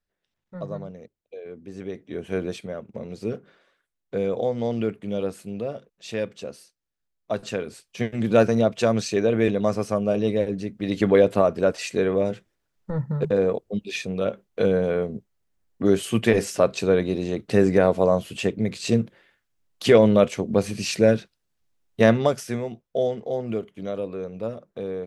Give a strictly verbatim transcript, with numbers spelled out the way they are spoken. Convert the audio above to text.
Hı Adam hı. hani e, bizi bekliyor sözleşme yapmamızı. E, on on dört gün arasında şey yapacağız. Açarız. Çünkü zaten yapacağımız şeyler belli. Masa sandalye gelecek. Bir iki boya tadilat işleri var. Hı hı. E, onun dışında e, böyle su tesisatçıları gelecek. Tezgaha falan su çekmek için. Ki onlar çok basit işler. Yani maksimum on on dört gün aralığında